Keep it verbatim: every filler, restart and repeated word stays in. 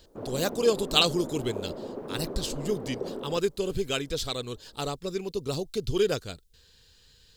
দয়া করে অত তাড়াহুড়ো করবেন না। আরেকটা সুযোগ দিন আমাদের তরফে গাড়িটা সারানোর আর আপনাদের মতো গ্রাহককে ধরে রাখার।